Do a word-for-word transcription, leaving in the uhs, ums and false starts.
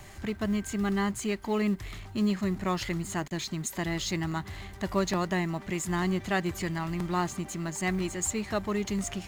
pripadnicima nacije Kulin i njihovim prošlim i sadašnjim starešinama. Također odajemo priznanje tradicionalnim vlasnicima zemlje iza svih aboriđinskih